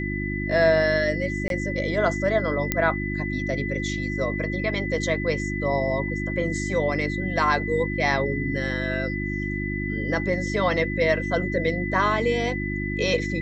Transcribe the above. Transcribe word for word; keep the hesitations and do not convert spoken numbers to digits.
Ehm, nel senso che io la storia non l'ho ancora capita di preciso. Praticamente c'è questo, questa pensione sul lago che è un, eh, una pensione per salute mentale e